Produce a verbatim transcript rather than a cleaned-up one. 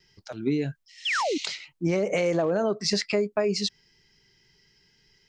tal vía. Y eh, la buena noticia es que hay países